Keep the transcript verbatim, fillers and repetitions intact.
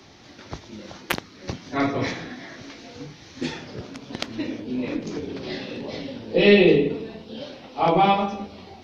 Eh, avant